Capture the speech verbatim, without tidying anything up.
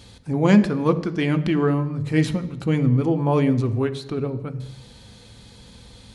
They went and looked at the empty room, the casement between the middle mullions of which stood open.